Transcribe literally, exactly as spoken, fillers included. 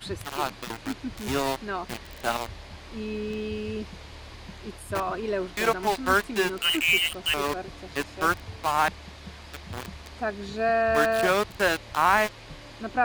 wszystkim. No. I... I co? Ile już gadam? osiemnaście minut. Króciutko, super. Także... Naprawdę